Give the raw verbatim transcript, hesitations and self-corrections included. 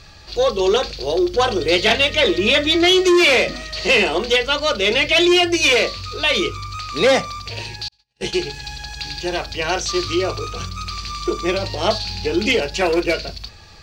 को दौलत वो ऊपर ले जाने के लिए भी नहीं दिए, हम जैसा को देने के लिए दिए। लाइए ले। जरा प्यार से दिया होता तो मेरा बाप जल्दी अच्छा हो जाता।